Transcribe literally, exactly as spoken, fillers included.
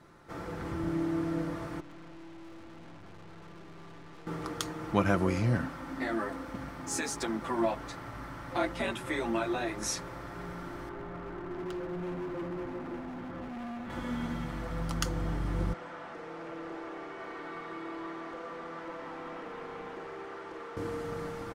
What have we here? Error. System corrupt. I can't feel my legs.